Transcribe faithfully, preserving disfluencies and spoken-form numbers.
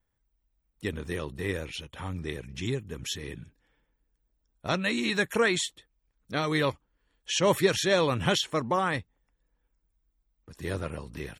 Ane of the elders that hung there jeered him, saying, "Arna ye the Christ? Now we'll sof yoursel and huss forby." But the other elder